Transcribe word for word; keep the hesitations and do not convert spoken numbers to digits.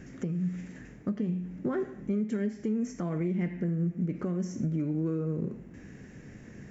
thing. Okay, what interesting story happened because you were